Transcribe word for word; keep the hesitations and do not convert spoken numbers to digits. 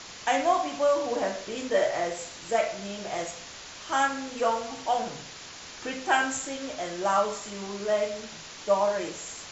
I know people who have been the exact name as Han Yong Hong, Pritam Singh and Lau Siew Lang Doris.